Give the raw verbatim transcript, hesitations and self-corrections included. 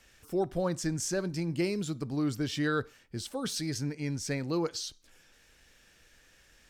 Four points in seventeen games with the Blues this year, his first season in Saint Louis.